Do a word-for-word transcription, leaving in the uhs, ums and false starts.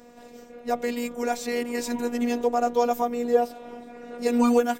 Ya películas, series, entretenimiento para todas las familias. Y en muy buenas